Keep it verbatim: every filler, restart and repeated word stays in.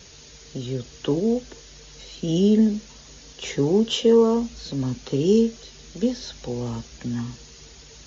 ютуб фильм чучело смотреть бесплатно